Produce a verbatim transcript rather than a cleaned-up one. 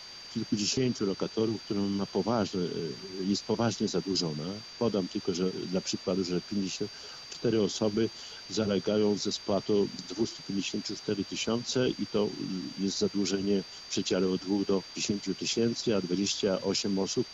kilkudziesięciu lokatorów, którą ma poważne, jest poważnie zadłużona. Podam tylko, że dla przykładu, że pięćdziesiąt cztery osoby zalegają ze spłatą dwieście pięćdziesiąt cztery tysiące i to jest zadłużenie w przedziale od dwóch do dziesięciu tysięcy, a dwadzieścia osiem osób